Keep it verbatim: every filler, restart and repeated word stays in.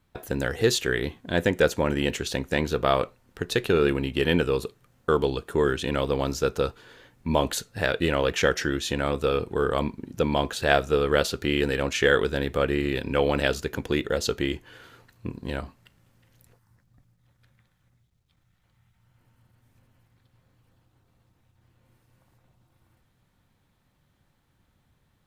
in their history. And I think that's one of the interesting things about, particularly when you get into those herbal liqueurs, you know, the ones that the monks have, you know, like chartreuse, you know, the where um, the monks have the recipe and they don't share it with anybody, and no one has the complete recipe, you know.